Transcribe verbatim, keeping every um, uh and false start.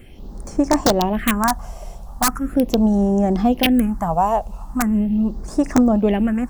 พี่ก็เห็นแล้วนะคะว่าว่าก็คือจะมีเงินให้ก้อนนึงแต่ว่ามันที่คำนวณดูแล้วมันไม่